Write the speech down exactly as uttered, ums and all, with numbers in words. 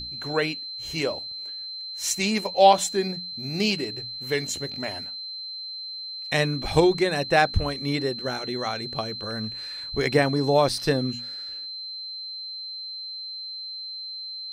great heel. Steve Austin needed Vince McMahon. And Hogan at that point needed Rowdy Roddy Piper. And we, again, we lost him